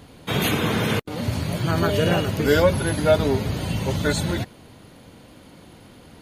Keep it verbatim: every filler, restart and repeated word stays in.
రేవంత్ రెడ్డి గారు ఒక press meet